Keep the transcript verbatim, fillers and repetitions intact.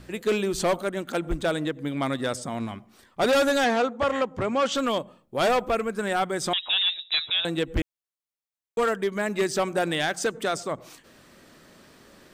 Medical leave సౌకర్యం కల్పించాలని చెప్పి మీకు మనం చేస్తూ ఉన్నాం. అదేవిధంగా హెల్పర్ల ప్రమోషన్ వయో పరిమితిని యాభై సంవత్సరాలు అని చెప్పి కూడా డిమాండ్ చేసాం. దాన్ని యాక్సెప్ట్ చేస్తాం.